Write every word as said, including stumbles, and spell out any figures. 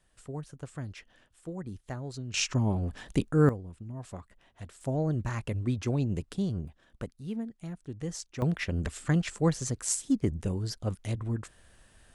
Fourth of the French, forty thousand strong, the Earl of Norfolk, had fallen back and rejoined the king, but even after this junction the French forces exceeded those of Edward.